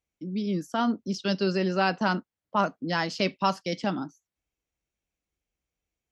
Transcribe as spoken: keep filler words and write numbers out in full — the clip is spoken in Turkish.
bir insan İsmet Özel'i zaten pa- yani şey pas geçemez.